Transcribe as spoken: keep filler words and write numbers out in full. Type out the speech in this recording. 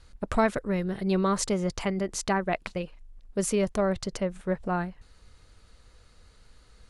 "A private room and your master's attendants directly," was the authoritative reply.